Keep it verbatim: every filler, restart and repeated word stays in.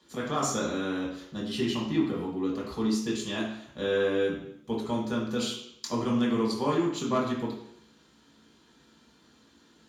Klasę na dzisiejszą piłkę w ogóle tak holistycznie, pod kątem też ogromnego rozwoju, czy bardziej pod